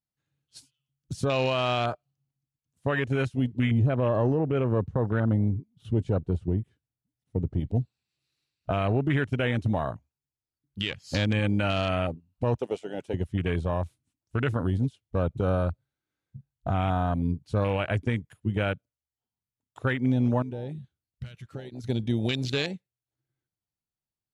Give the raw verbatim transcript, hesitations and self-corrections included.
So uh, before I get to this, we, we have a, a little bit of a programming switch up this week for the people. Uh, we'll be here today and tomorrow. Yes. And then uh, both of us are going to take a few days off for different reasons. But uh, um, so I, I think we got Creighton in one day. Patrick Creighton's going to do Wednesday.